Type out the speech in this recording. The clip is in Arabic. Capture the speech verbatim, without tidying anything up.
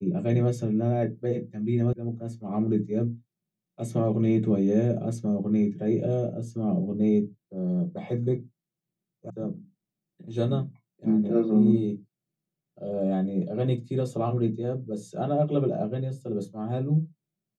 الاغاني مثلا اللي انا قاعد باقي التمرين مثلا ممكن اسمع عمرو دياب، اسمع اغنيه وياه، اسمع اغنيه رايقه، اسمع اغنيه آه، بحبك، جنى. يعني ممتاز والله. في آه، يعني اغاني كتير اصلا عمرو دياب، بس انا اغلب الاغاني اصلا اللي بسمعها له